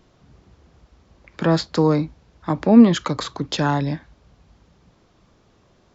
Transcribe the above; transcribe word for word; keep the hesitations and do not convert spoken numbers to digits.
простой а помнишь как скучали